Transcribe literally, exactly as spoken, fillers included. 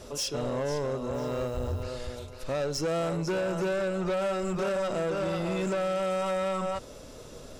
سعادت فرزند دلبند ابیلم